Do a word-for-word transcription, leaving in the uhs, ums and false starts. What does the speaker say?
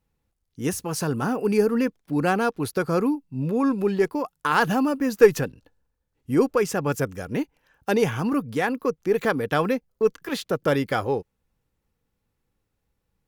यस पसलमा उनीहरूले पुराना पुस्तकहरू मूल मूल्यको आधामा बेच्दैछन्। यो पैसा बचत गर्ने अनि हाम्रो ज्ञानको तिर्खा मेटाउने उत्कृष्ट तरिका हो।